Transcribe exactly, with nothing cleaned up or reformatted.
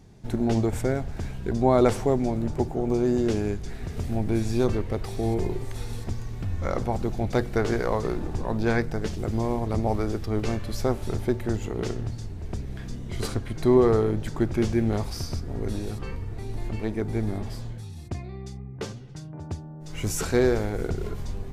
Tout le monde le fait, et moi à la fois mon hypocondrie et mon désir de ne pas trop avoir de contact avec, en direct avec la mort, la mort des êtres humains et tout ça, fait que je, je serais plutôt euh, du côté des mœurs, on va dire, la brigade des mœurs. Je serais euh,